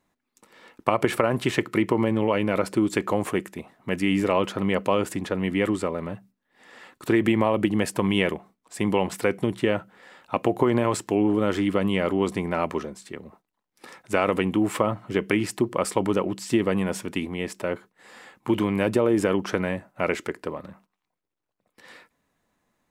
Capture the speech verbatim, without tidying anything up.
Pápež František pripomenul aj narastujúce konflikty medzi Izraelčanmi a Palestínčanmi v Jeruzaleme, ktorý by mal byť mestom mieru, symbolom stretnutia a pokojného spolunažívania rôznych náboženstiev. Zároveň dúfa, že prístup a sloboda uctievania na svätých miestach budú naďalej zaručené a rešpektované.